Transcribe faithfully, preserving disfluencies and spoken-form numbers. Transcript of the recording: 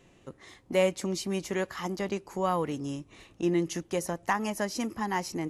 내 중심이 주를 간절히 구하오리니 이는 주께서 땅에서 심판하시는